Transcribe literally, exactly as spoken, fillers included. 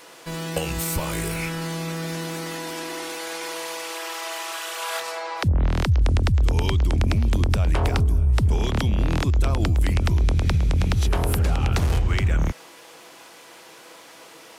On fire. Todo mundo tá ligado, todo mundo tá ouvindo.